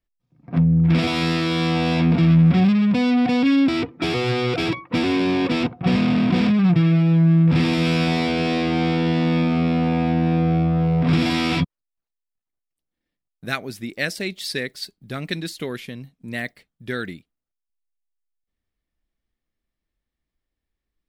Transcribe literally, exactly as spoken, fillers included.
That was the S H six Duncan Distortion Neck Dirty.